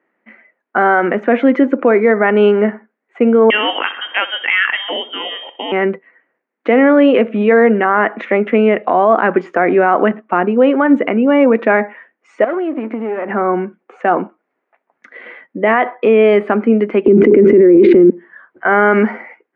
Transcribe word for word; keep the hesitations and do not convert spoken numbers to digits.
um, especially to support your running single. And generally, if you're not strength training at all, I would start you out with body weight ones anyway, which are so easy to do at home. So that is something to take into consideration. Um,